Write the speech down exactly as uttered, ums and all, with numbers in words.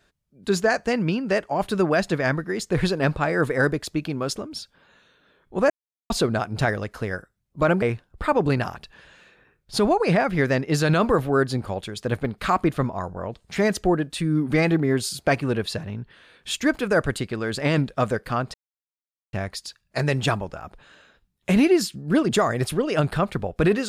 Does that then mean that off to the west of Ambergris, there's an empire of Arabic-speaking Muslims? Well, that's also not entirely clear, but I'm going to say probably not. So what we have here then is a number of words and cultures that have been copied from our world, transported to Vandermeer's speculative setting, stripped of their particulars and of their contexts, and then jumbled up. And it is really jarring. It's really uncomfortable, but it is